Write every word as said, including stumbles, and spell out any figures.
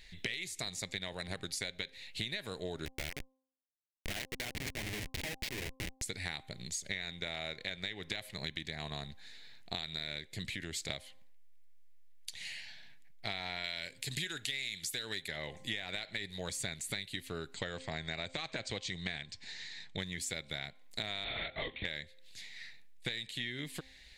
based on something L. Ron Hubbard said, but he never ordered that. That is one of the cultural things that happens, and uh, and they would definitely be down on on uh, computer stuff. Uh, computer games, there we go. Yeah, that made more sense. Thank you for clarifying that. I thought that's what you meant when you said that. Uh, okay. Thank you for